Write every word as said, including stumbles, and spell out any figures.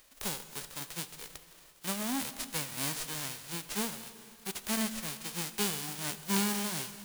Pool was completed. The raw experience lies returned, which penetrated his being like new light.